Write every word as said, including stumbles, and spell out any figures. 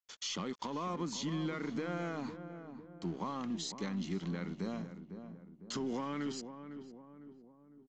Шайқалабыз жиллерде, туған үскен жерлерде, туған үскен